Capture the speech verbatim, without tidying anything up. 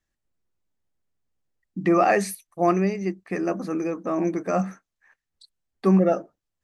device phone में ही खेलना पसंद करता हूँ, बिकॉज तुम